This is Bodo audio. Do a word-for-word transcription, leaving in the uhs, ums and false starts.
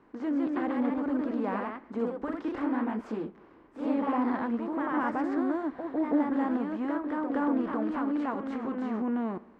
जोंनि फारिनि फोरोंगिरिया जोबोद गिथावना मानसि। जेब्लानो आं बिखौ माबा सोङो अब्लानो बियो गावनि दंफांनि लावथिखौ दिहुनो।